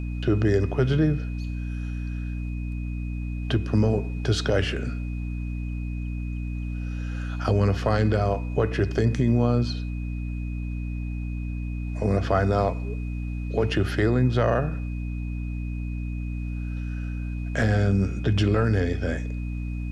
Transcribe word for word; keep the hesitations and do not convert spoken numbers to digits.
to be inquisitive, to promote discussion. I want to find out what your thinking was. I want to find out what your feelings are. And did you learn anything?